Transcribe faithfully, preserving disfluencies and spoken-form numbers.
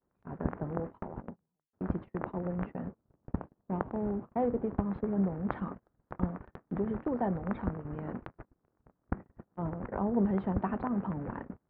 啊的，等我跑完了，一起去泡温泉。然后还有一个地方是一个农场，嗯，你就是住在农场里面，嗯，然后我们很喜欢搭帐篷玩，